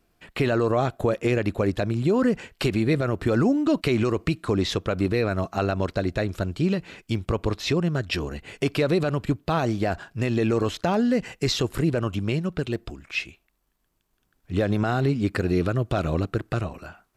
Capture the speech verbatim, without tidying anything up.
che la loro acqua era di qualità migliore, che vivevano più a lungo, che i loro piccoli sopravvivevano alla mortalità infantile in proporzione maggiore e che avevano più paglia nelle loro stalle e soffrivano di meno per le pulci. Gli animali gli credevano parola per parola.